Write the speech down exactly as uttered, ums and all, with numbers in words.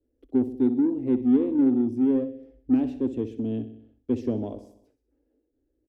گفتگو هدیه نوروزی مشق چشمه به شماست.